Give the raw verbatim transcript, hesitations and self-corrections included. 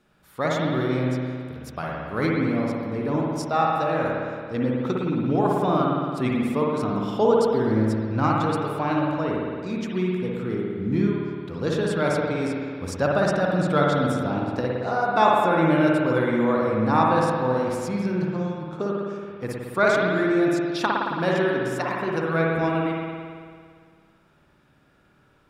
Fresh ingredients that inspire great meals, and they don't stop there. They make cooking more fun so you can focus on the whole experience, not just the final plate. Each week they create new, delicious recipes with step-by-step instructions designed to take about thirty minutes, whether you're a novice or a seasoned home cook. It's fresh ingredients, chopped, measured exactly to the right quantity.